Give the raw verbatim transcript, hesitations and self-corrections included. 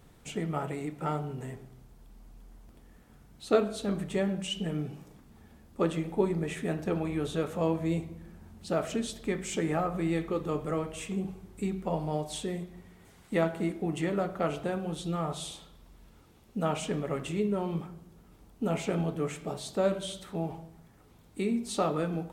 przy Maryi Panny. Sercem wdzięcznym podziękujmy świętemu Józefowi za wszystkie przejawy Jego dobroci i pomocy, jakiej udziela każdemu z nas, naszym rodzinom, naszemu duszpasterstwu i całemu